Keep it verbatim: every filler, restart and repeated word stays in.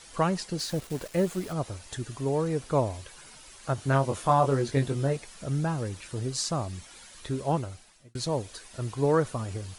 Christ has settled every other to the glory of God, and now the Father is going to make a marriage for his Son to honor, exalt, and glorify him